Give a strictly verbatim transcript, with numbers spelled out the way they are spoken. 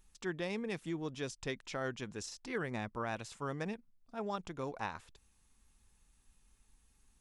Mister Damon, if you will just take charge of the steering apparatus for a minute, I want to go aft.